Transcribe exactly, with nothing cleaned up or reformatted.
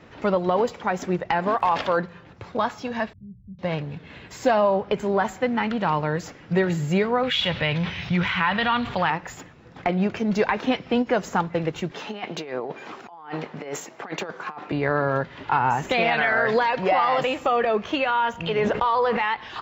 for the lowest price we've ever offered, plus you have shipping. So it's less than ninety dollars. There's zero shipping. You have it on Flex, and you can do, I can't think of something that you can't do on this printer, copier, uh, scanner, scanner, lab yes. quality photo kiosk. It is all of that.